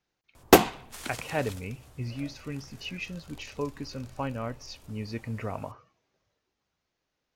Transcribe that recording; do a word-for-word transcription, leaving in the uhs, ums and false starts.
Academy is used for institutions which focus on fine arts, music and drama.